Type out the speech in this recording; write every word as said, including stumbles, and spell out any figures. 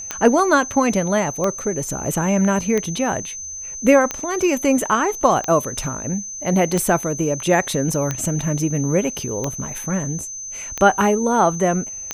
I will not point and laugh or criticize. I am not here to judge. There are plenty of things I've bought over time and had to suffer the objections or sometimes even ridicule of my friends. But I love them